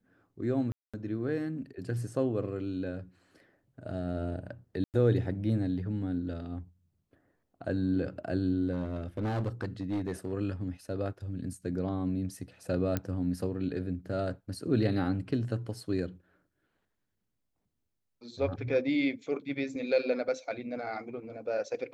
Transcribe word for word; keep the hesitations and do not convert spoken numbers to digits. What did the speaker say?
ويوم مدري وين جالس يصور ال آه، الذولي حقين اللي هم ال- ال- الفنادق الجديدة، يصور لهم حساباتهم الانستغرام، يمسك حساباتهم، يصور الايفنتات، مسؤول يعني عن كل ذا التصوير. بالظبط كده، دي فور دي باذن الله اللي انا بسعى ليه ان انا اعمله، ان انا بسافر